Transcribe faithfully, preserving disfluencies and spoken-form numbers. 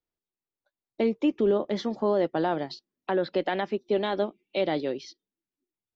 El título es un juego de palabras, a los que tan aficionado era Joyce.